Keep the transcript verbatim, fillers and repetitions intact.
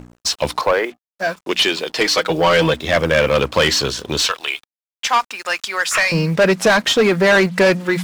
of clay, yeah. which is, it tastes like a wine like you haven't had at other places, and it's certainly chalky, like you were saying, but it's actually a very good